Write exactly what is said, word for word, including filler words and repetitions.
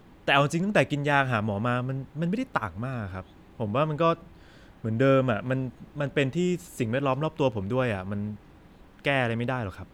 แต่เอาจริงตั้งแต่กินยาหาหมอมามันมันไม่ได้ต่างมากครับผมว่ามันก็เหมือนเดิมอ่ะมันมันเป็นที่สิ่งแวดล้อมรอบตัวผมด้วยอ่ะมันแก้อะไรไม่ได้หรอกครับ